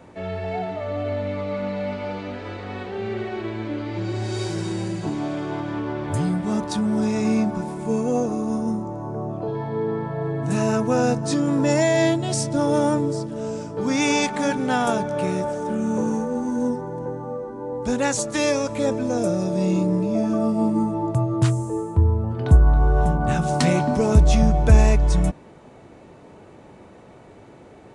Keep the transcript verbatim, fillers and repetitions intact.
Away before there were too many storms we could not get through, but I still kept loving you. Now fate brought you back to me.